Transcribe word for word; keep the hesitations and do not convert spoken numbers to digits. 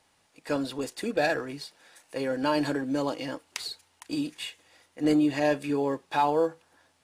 It comes with two batteries. They are nine hundred milliamps each. And then you have your power